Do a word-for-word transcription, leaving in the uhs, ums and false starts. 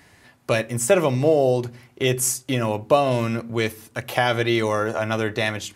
But instead of a mold, it's, you know, a bone with a cavity or another damaged